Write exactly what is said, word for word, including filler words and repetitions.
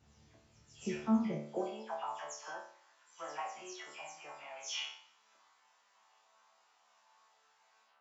He found that going about a third were likely to end your marriage.